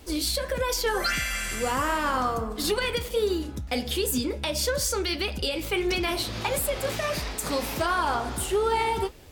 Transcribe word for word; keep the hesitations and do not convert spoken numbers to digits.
Du chocolat chaud. Waouh. Jouet de fille. Elle cuisine, elle change son bébé et elle fait le ménage. Elle sait tout faire. Trop fort. Jouet de